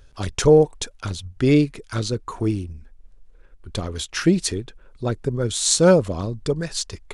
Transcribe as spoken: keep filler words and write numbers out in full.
I talked as big as a queen, but I was treated like the most servile domestic.